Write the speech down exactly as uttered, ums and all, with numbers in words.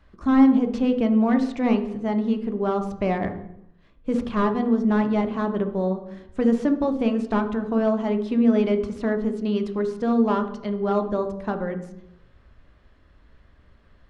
Climb had taken more strength than he could well spare. His cabin was not yet habitable, for the simple things Doctor Hoyle had accumulated to serve his needs were still locked in well-built cupboards.